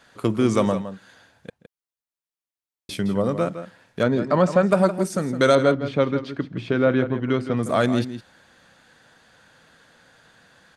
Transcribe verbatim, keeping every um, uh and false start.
bakıldığı zaman şimdi bana da yani, yani ama sen de haklısın. Beraber dışarıda çıkıp bir şeyler yapabiliyorsanız aynı iş